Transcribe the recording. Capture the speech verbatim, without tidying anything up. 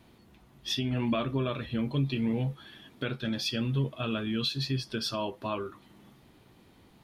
Sin embargo, la región continuó perteneciendo a la diócesis de São Paulo.